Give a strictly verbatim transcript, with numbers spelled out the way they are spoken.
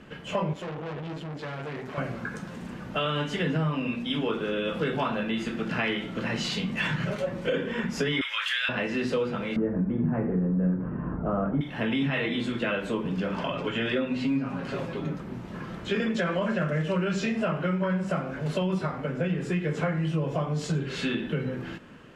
创作或艺术家这一块吗？呃，基本上以我的绘画能力是不太不太行的，所以我觉得还是收藏一些很厉害的人的，呃，很厉害的艺术家的作品就好了。我觉得用欣赏的角度。其实讲王讲没错，就是欣赏跟观赏、收藏本身也是一个参与艺术的方式。是，对对。